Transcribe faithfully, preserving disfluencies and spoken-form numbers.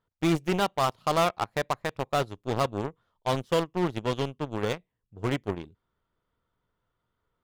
পিছদিনা পাঠশালাৰ আশে-পাশে থকা জোপোহাবোৰ অঞ্চলটোৰ জীৱ-জন্তুবোৰে ভৰি পৰিল।